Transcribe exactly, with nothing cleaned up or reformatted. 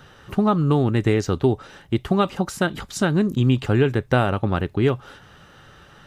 통합론에 대해서도 이 통합 협상, 협상은 이미 결렬됐다라고 말했고요.